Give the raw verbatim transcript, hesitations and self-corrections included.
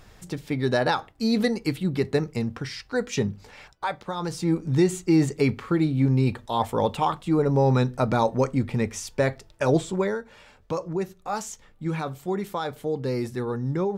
to figure that out, even if you get them in prescription. I promise you, this is a pretty unique offer. I'll talk to you in a moment about what you can expect elsewhere. But with us, you have forty-five full days. There are no